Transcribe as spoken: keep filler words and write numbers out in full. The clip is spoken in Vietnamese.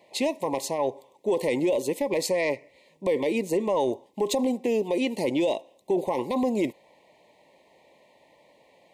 trước và mặt sau của thẻ nhựa giấy phép lái xe, bảy máy in giấy màu, một trăm lẻ bốn máy in thẻ nhựa cùng khoảng năm mươi nghìn